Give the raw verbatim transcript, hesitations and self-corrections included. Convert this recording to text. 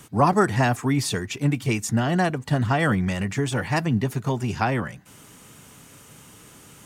Robert Half research indicates nine out of ten hiring managers are having difficulty hiring.